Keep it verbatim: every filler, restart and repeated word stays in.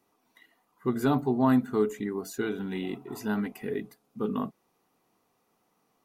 For example, wine poetry was certainly Islamicate, but not